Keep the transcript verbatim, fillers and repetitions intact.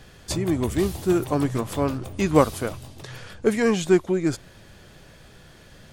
Sim, amigo ouvinte, ao microfone Eduardo Ferro. Aviões da coligação